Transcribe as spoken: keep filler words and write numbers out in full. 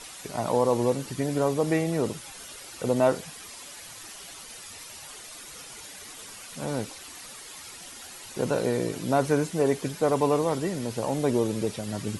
Yani o arabaların tipini biraz da beğeniyorum. Ya da mer evet. Ya da e, Mercedes'in de elektrikli arabaları var değil mi? Mesela onu da gördüm geçenlerde.